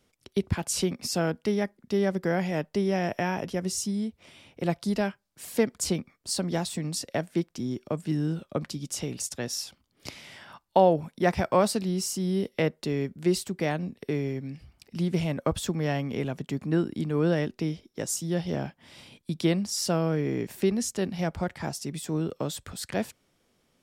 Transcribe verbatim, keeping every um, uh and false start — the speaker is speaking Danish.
et par ting. Så det jeg, det, jeg vil gøre her, det er, at jeg vil sige, eller give dig fem ting, som jeg synes er vigtige at vide om digital stress. Og jeg kan også lige sige, at øh, hvis du gerne øh, lige vil have en opsummering, eller vil dykke ned i noget af alt det, jeg siger her igen, så øh, findes den her podcast episode også på skrift.